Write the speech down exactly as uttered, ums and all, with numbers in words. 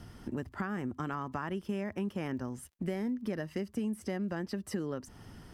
with Prime on all body care and candles. Then get a fifteen-stem bunch of tulips